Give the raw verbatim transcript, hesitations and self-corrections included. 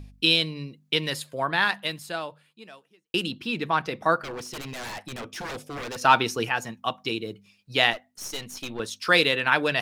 in in this format. And so, you know, his A D P, Devontae Parker, was sitting there at, you know, two oh four. This obviously hasn't updated yet since he was traded. And I went